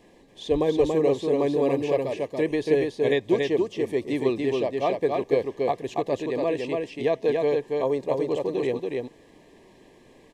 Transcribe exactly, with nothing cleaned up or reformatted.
să mai măsurăm, să mai numărăm șacali. Trebuie să reducem efectivul de șacali, pentru că a crescut atât de mare și iată că au intrat în gospodărie.